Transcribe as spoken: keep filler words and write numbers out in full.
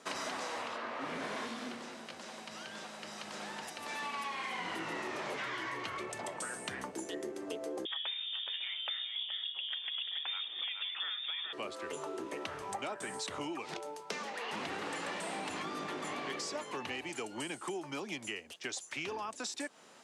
Buster, nothing's cooler. Except for maybe the Win a Cool Million game. Just peel off the stick,